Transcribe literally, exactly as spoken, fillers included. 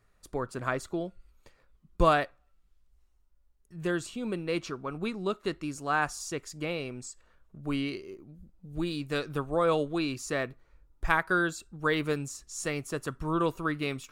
sports in high school, but there's human nature. When we looked at these last six games, we, we the, the royal we said Packers, Ravens, Saints, that's a brutal three-game